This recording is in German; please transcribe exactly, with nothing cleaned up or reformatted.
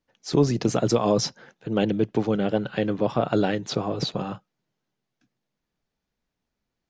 So sieht es also aus, wenn meine Mitbewohnerin eine Woche allein zu Haus war.